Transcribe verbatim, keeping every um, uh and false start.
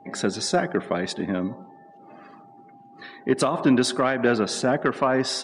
as a sacrifice to him. It's often described as a sacrifice